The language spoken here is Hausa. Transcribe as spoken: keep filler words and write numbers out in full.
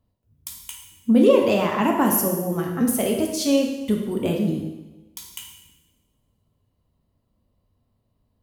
Miliyan ɗaya a raba sau goma, amsar ita ce dubu ɗari.